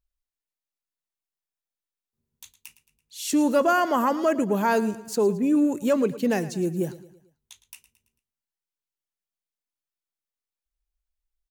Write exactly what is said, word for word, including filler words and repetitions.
Shugaba Muhammadu Buhari sau biyu ya mulki Najeriya.